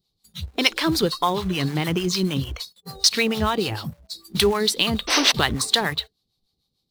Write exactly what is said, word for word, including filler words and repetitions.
And it comes with all of the amenities you need. Streaming audio, doors and push-button start,